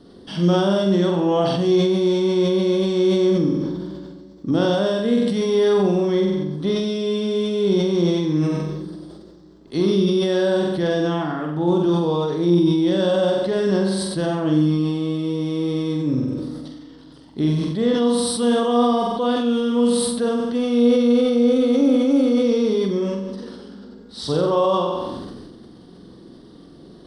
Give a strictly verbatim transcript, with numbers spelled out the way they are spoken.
الرحمن الرحيم مالك يوم الدين إياك نعبد وإياك نستعين اهدنا الصراط المستقيم صراط